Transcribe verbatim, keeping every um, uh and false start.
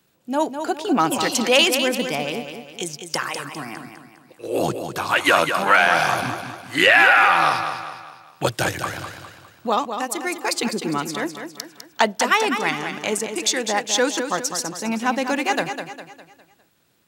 No, no Cookie no, Monster. Monster. Today's word of the day is diagram. Oh, diagram. Yeah. What diagram? Well, well that's a great question, Cookie Monster. A diagram is a picture that shows the parts of something and how they go together.